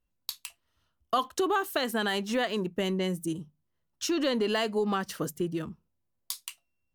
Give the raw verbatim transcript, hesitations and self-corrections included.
October first na Nigeria Independence Day. Children dey like go march for stadium.